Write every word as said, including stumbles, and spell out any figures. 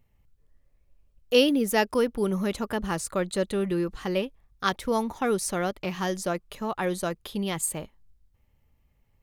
এই নিজাকৈ পোন হৈ থকা ভাস্কৰ্যটোৰ দুয়োফালে আঁঠু অংশৰ ওচৰত এহাল যক্ষ আৰু যক্ষিনী আছে।